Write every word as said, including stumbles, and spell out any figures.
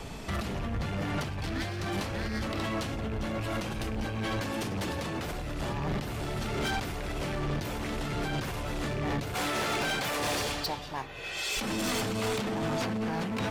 Coklat. Kita masukkan